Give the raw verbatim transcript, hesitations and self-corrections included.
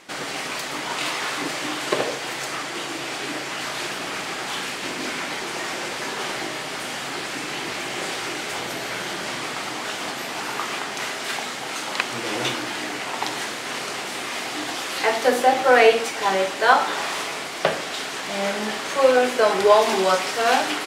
After separate character and pour some warm water.